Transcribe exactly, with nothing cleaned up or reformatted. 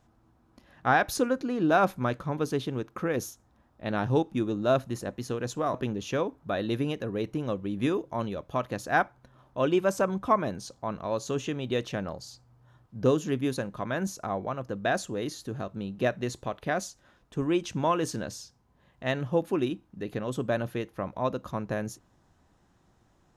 I absolutely love my conversation with Chris, and I hope you will love this episode as well. Helping the show by leaving it a rating or review on your podcast app, or leave us some comments on our social media channels. Those reviews and comments are one of the best ways to help me get this podcast to reach more listeners, and hopefully they can also benefit from all the contents.